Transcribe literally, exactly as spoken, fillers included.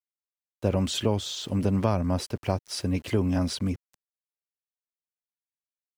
där de slåss om den varmaste platsen i klungans mitt.